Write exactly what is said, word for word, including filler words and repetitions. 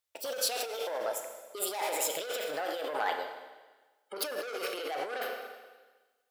Хотели тщательный обыск, изъяты засекретив многие бумаги. Путем долгих переговоров